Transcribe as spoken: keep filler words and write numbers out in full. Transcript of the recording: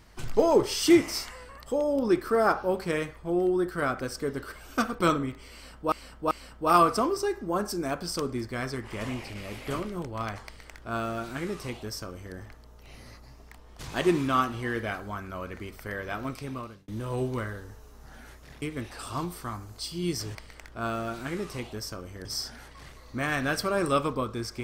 Oh, shit! Holy crap. Okay, holy crap. That scared the crap out of me. Wow, wow, wow. It's almost like once an episode these guys are getting to me. I don't know why. Uh, I'm going to take this out here. I did not hear that one, though, to be fair. That one came out of nowhere. Even come from? Jesus. Uh, I'm going to take this out here. Man, that's what I love about this game.